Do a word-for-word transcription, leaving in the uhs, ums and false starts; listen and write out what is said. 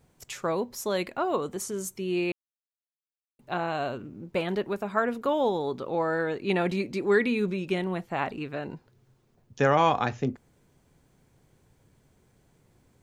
tropes like, oh, this is the uh, bandit with a heart of gold, or, you know, do you, do, where do you begin with that even? There are, I think,